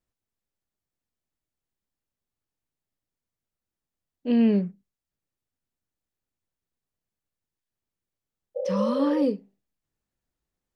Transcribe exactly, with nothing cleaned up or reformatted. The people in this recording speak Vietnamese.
Ừ. Trời ơi.